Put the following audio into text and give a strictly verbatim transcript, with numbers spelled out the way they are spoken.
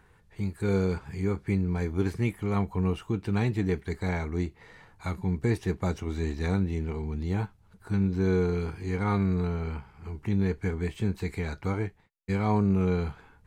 fiindcă eu, fiind mai vârstnic, l-am cunoscut înainte de plecarea lui, acum peste patruzeci de ani, din România, când era în, în plină efervescență creatoare. Era un